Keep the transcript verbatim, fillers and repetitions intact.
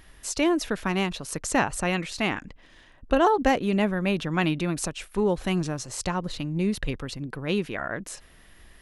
Stands for financial success, I understand. But I'll bet you never made your money doing such fool things as establishing newspapers in graveyards.